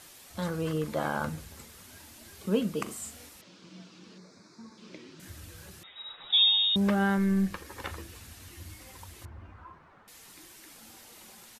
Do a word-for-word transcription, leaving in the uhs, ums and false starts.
and read uh, read this. Um,